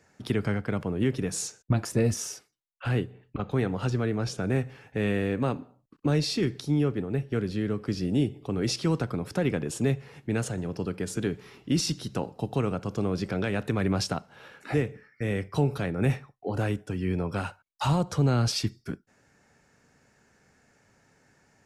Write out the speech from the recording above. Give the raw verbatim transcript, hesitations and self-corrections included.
生きる科学ラボのゆうきです。マックスです。はい、まあ、今夜も始まりましたね。えー、まあ毎週金曜日のね夜じゅうろくじにこの意識オタクのふたりがですね皆さんにお届けする意識と心が整う時間がやってまいりました。はい、で、えー、今回のねお題というのがパートナーシップ。